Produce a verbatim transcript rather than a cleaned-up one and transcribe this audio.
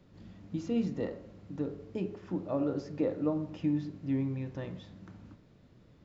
he says that the eight food outlets get long queues during mealtimes